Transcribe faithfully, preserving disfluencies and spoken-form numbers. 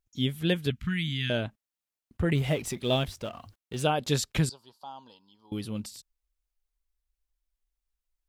you've lived a pretty, uh, pretty hectic lifestyle. Is that just because of your family and you've always wanted to?